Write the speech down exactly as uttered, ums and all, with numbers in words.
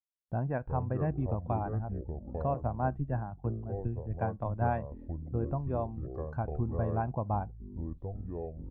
หลังจากทำไปได้ปีกว่าๆนะครับก็สามารถที่จะหาคนมาซื้อกิจการต่อได้โดยต้องยอมขาดทุนไปล้านกว่าบาท